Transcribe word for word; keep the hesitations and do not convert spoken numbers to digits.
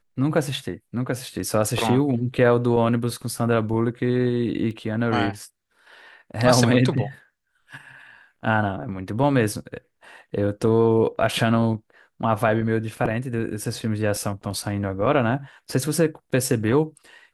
Nunca assisti, nunca assisti. Só assisti o Pronto. um que é o do ônibus com Sandra Bullock e, e Keanu É. Reeves. Nossa, é muito Realmente. bom. Ah, não, é muito bom mesmo. Eu tô achando uma vibe meio diferente desses filmes de ação que estão saindo agora, né? Não sei se você percebeu